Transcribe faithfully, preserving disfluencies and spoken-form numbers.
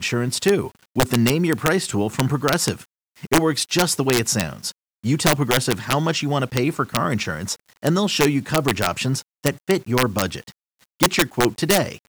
insurance too, with the Name Your Price tool from Progressive. It works just the way it sounds. You tell Progressive how much you want to pay for car insurance, and they'll show you coverage options that fit your budget. Get your quote today